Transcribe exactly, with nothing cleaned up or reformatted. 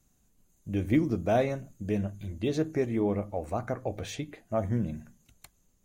De wylde bijen binne yn dizze perioade al wakker op 'e syk nei húning.